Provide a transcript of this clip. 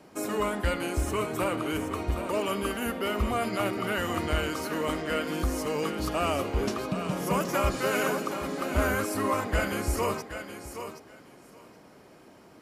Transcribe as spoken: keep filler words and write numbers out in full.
Suanganiso tabe, Polo nilibe mwana neo na suanganiso tabe, so tabe, suanganiso tabe.